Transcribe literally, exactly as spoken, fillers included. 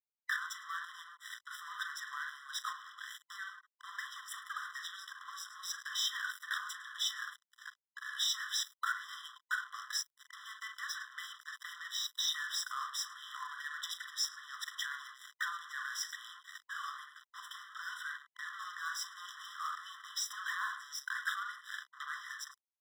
still have these iconic brands